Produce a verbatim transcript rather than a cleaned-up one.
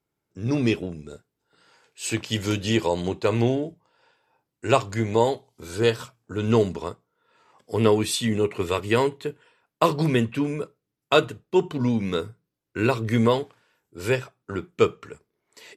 numerum, ce qui veut dire en mot à mot l'argument vers le nombre. On a aussi une autre variante, argumentum ad populum, l'argument vers le peuple.